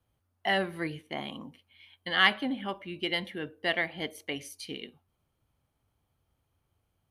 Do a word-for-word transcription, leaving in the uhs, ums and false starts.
everything. And I can help you get into a better headspace too.